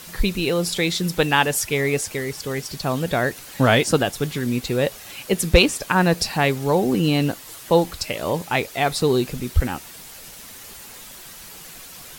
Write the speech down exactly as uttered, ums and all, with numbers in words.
creepy illustrations, but not as scary as scary stories to tell in the dark. Right. So that's what drew me to it. It's based on a Tyrolean folk tale. I absolutely could be pronounced.